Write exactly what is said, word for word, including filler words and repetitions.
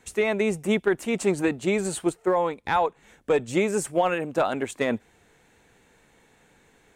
understand these deeper teachings that Jesus was throwing out, but Jesus wanted him to understand